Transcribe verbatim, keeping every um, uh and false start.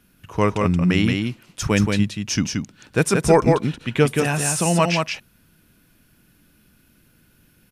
recorded on, on May twenty-second. That's, That's important, important because, because there's, there's so much... much